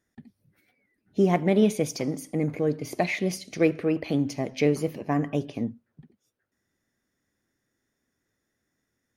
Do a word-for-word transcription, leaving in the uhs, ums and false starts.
He had many assistants and employed the specialist drapery painter Joseph van Aken.